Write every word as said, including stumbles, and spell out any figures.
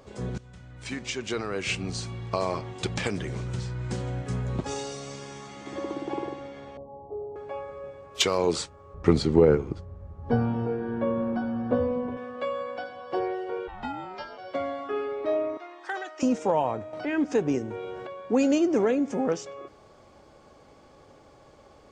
Future generations are depending on us. Charles, Prince of Wales. Kermit the Frog, amphibian. We need the rainforest.